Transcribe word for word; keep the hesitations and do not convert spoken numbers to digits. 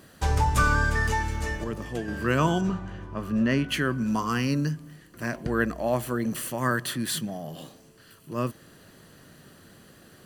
Were the whole realm of nature mine, that were an offering far too small. Love